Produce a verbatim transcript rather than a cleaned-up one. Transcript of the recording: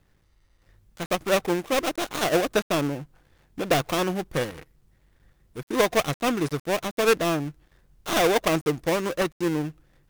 Kasafra konkura bata a ɛwɔ tesa no ne da kwan no ho pɛɛ. Efi hɔ kɔ assemblies for asɔre dan a ɛwɔ kwantempɔn no akyi no